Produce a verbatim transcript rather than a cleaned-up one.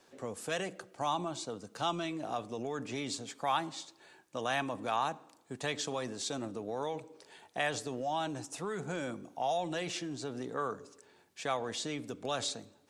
prophetic promise of the coming of the Lord Jesus Christ, the Lamb of God, who takes away the sin of the world, as the one through whom all nations of the earth shall receive the blessing